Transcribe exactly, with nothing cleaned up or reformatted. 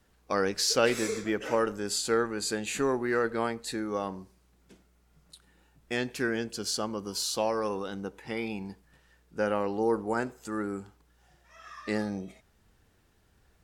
are excited to be a part of this service. And sure, we are going to um, enter into some of the sorrow and the pain that our Lord went through in